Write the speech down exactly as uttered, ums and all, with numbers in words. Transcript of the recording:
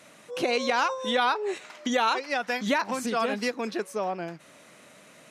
Okay, ja, ja, ja. Ja, denk, ja, kommst du an, die kommst jetzt so an.